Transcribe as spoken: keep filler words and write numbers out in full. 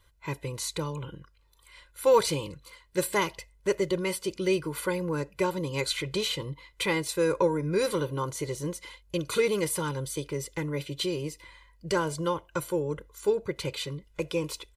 have been stolen. fourteen. The fact that the domestic legal framework governing extradition, transfer or removal of non-citizens, including asylum seekers and refugees, does not afford full protection against